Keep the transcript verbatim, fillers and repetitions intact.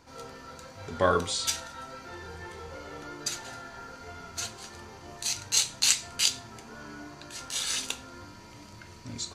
the barbs.